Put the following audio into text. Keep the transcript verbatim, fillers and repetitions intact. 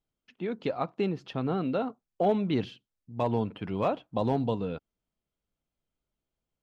Diyor ki Akdeniz çanağında on bir balon türü var. Balon balığı